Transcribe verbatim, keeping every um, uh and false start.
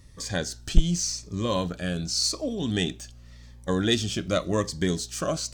has peace, love, and soulmate. A relationship that works builds trust,